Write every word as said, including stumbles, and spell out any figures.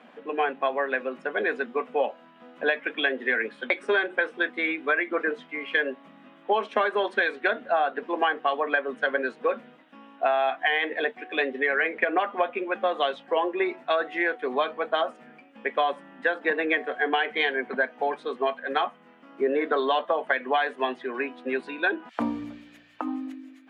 Diploma in Power Level seven. Is it good for electrical engineering? So excellent facility, very good institution. Course choice also is good. Uh, Diploma in Power Level seven is good. Uh, and electrical engineering. If you're not working with us, I strongly urge you to work with us, because just getting into M I T and into that course is not enough. You need a lot of advice once you reach New Zealand.